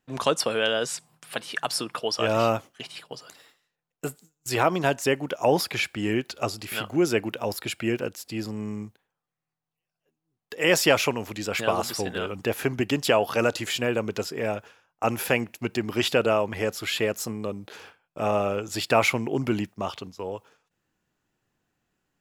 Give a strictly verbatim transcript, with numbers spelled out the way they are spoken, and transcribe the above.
im Kreuzverhör, das fand ich absolut großartig. Ja. Richtig großartig. Sie haben ihn halt sehr gut ausgespielt, also die Figur ja. sehr gut ausgespielt, als diesen. Er ist ja schon irgendwo dieser Spaßvogel. Ja, so bisschen, ja. Und der Film beginnt ja auch relativ schnell damit, dass er anfängt, mit dem Richter da umher zu scherzen und äh, sich da schon unbeliebt macht und so.